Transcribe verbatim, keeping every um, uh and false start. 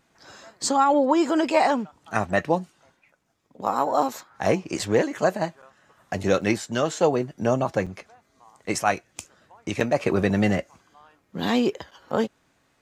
So how are we going to get them? I've made one. What out of? Hey, it's really clever. And you don't need no sewing, no nothing. It's like, you can make it within a minute. Right.